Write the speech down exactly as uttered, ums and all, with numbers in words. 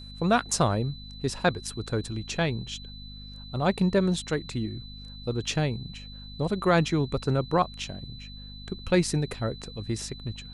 From that time, his habits were totally changed, and I can demonstrate to you that a change, not a gradual but an abrupt change, took place in the character of his signature.